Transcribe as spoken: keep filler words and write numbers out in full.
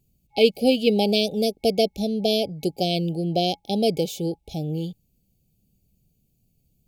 ꯑꯩꯈꯣꯏꯒꯤ ꯃꯅꯥꯛ ꯅꯛꯄꯗ ꯐꯝꯕ ꯗꯨꯀꯥꯟꯒꯨꯝꯕ ꯑꯃꯗꯁꯨ ꯐꯪꯏ꯫